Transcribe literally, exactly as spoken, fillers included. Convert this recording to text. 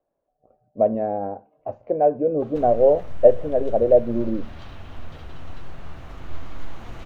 Baina azken aldion urdunago heltzen ari garela dirudi.